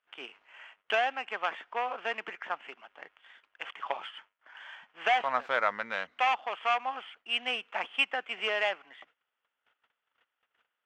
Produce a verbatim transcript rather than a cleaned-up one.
Το ένα και βασικό, δεν υπήρξαν θύματα, έτσι. Ευτυχώς. Δεύτερο, το αναφέραμε, ναι. Στόχος όμως είναι η ταχύτατη διερεύνηση.